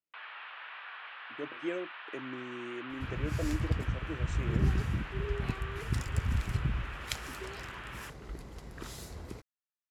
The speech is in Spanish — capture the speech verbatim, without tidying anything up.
Yo quiero en mi en mi interior también quiero pensar que es así, ¿eh?